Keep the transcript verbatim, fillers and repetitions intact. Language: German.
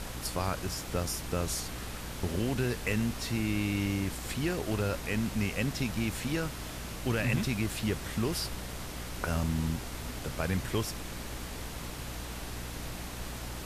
Und zwar ist das das Rode N T vier oder N, nee, N T G vier oder mhm. N T G vier Plus. Ähm, bei dem Plus